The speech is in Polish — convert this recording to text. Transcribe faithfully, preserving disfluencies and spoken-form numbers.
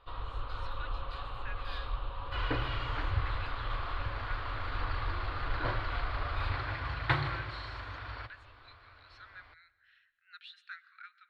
przystanku autobusu.